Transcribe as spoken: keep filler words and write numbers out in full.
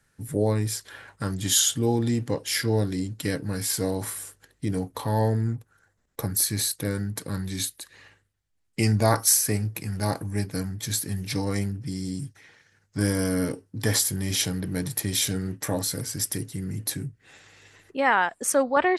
voice and just slowly but surely get myself, you know, calm, consistent, and just in that sync, in that rhythm, just enjoying the the destination the meditation process is taking me to. Yeah. So what are